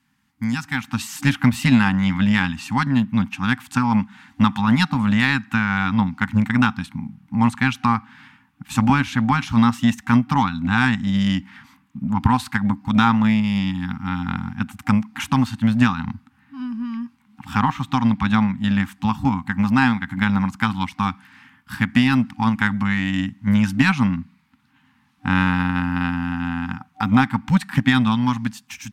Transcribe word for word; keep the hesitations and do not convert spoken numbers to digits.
Нельзя сказать, что слишком сильно они влияли. Сегодня ну, человек в целом на планету влияет ну, как никогда. То есть можно сказать, что все больше и больше у нас есть контроль, да, и вопрос, как бы, куда мы, этот, что мы с этим сделаем. Mm-hmm. В хорошую сторону пойдем или в плохую. Как мы знаем, как Галя нам рассказывала, что хэппи-энд, он как бы неизбежен, однако путь к хэппи-энду, он может быть чуть-чуть